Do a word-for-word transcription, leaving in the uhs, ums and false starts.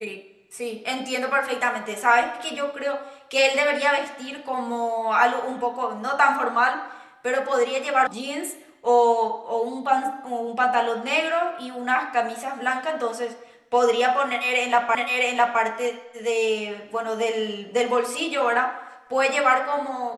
Sí, sí, entiendo perfectamente. Sabes que yo creo que él debería vestir como algo un poco, no tan formal, pero podría llevar jeans o, o un, pan- o un pantalón negro y unas camisas blancas. Entonces podría poner en la, poner en la parte de, bueno, del, del bolsillo, ¿verdad? Puede llevar como